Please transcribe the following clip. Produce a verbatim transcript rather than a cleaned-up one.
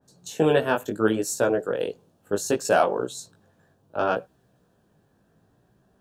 two and a half degrees centigrade for six hours. Uh,